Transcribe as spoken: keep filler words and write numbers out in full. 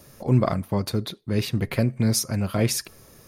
unbeantwortet, welchem Bekenntnis eine Reichs